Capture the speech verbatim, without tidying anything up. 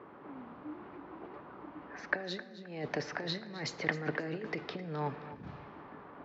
Скажи мне это, скажи, мастер Маргарита, кино.